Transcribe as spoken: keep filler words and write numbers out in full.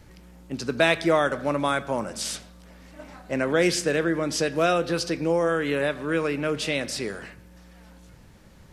into the backyard of one of my opponents in a race that everyone said, well, just ignore, you have really no chance here.